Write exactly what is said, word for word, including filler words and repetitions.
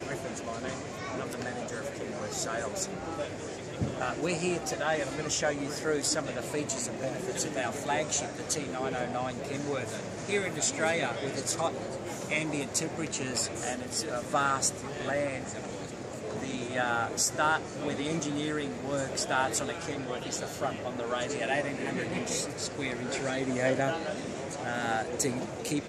Griffin's my name, and I'm the manager of Kenworth Sales. Uh, we're here today and I'm going to show you through some of the features and benefits of our flagship, the T nine oh nine Kenworth. Here in Australia, with its hot ambient temperatures and its uh, vast land, the uh, start where the engineering work starts on a Kenworth is the front on the radiator, eighteen hundred inch square inch radiator uh, to keep